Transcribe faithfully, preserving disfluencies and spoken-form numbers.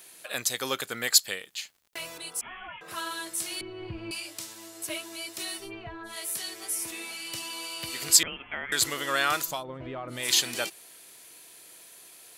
and take a look at the mix page. Take me to a party. Take me through the ice in the street. You can see the moving around following the automation that